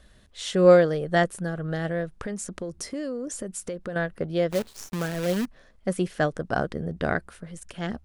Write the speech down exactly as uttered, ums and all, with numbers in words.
"Surely that's not a matter of principle, too," said Stepan Arkadyevitch, smiling, as he felt about in the dark for his cap.